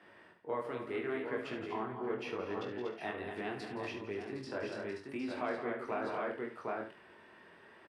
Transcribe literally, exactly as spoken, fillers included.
Offering data encryption, on-board shortage, and advanced motion-based insights, these hybrid cloud hybrid cloud